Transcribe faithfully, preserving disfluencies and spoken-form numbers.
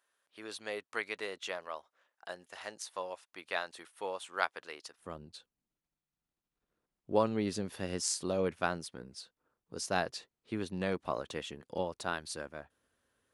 He was made brigadier general, and henceforth began to force rapidly to the front. One reason for his slow advancement was that he was no politician or time server.